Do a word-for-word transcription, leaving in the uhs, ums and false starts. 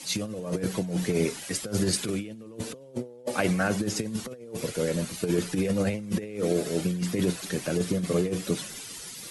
lo va a ver como que estás destruyéndolo todo, hay más desempleo, porque obviamente estoy despidiendo gente o, o ministerios que tal vez tienen proyectos